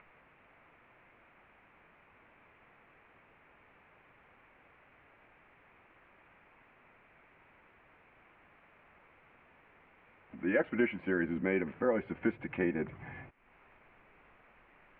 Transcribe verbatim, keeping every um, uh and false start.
The Expedition series is made of fairly sophisticated